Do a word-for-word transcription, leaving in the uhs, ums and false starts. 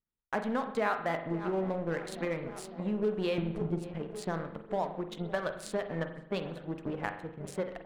I do not doubt that, with your longer experience, you will be able to dissipate some of the fog which envelops certain of the things which we have to consider.